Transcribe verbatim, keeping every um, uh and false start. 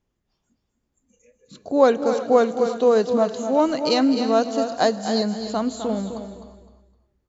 сколько сколько стоит смартфон эм двадцать один samsung